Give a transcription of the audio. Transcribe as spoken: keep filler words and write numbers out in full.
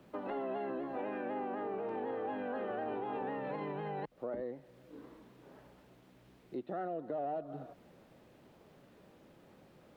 Pray. Eternal God,